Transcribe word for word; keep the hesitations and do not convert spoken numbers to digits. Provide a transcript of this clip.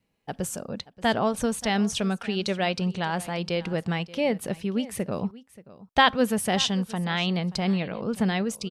episode. That also stems from a creative writing class I did with my kids a few weeks ago. That was a session for nine and ten year olds, and I was teaching